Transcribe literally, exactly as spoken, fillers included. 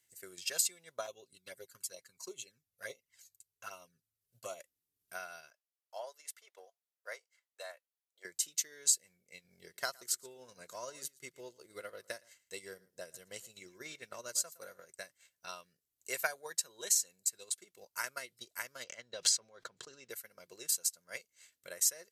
If it was just you and your Bible, you'd never come to that conclusion, right? Um, but uh, all these people, right, that your teachers in, in your Catholic school and like all these people, whatever like that, that you're that they're making you read and all that stuff, whatever like that. Um, if I were to listen to those people, I might be I might end up somewhere completely different in my belief system, right? But I said